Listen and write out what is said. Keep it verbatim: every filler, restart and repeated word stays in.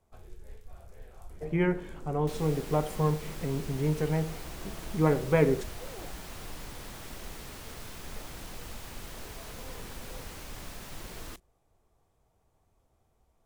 here and also in the platform and in the internet. You are very